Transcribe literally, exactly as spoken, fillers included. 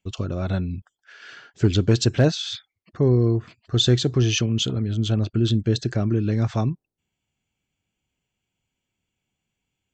Så tror jeg, det var, at han følte sig bedst til plads på, på sekserpositionen, selvom jeg synes, han har spillet sin bedste kampe lidt længere frem.